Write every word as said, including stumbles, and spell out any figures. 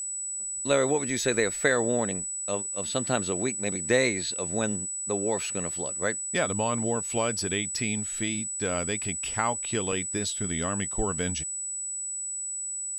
Larry, what would you say they have fair warning of, of sometimes a week, maybe days, of when the wharf's going to flood, right? Yeah, the Mon Wharf floods at eighteen feet. Uh, they can calculate this through the Army Corps of Engineers.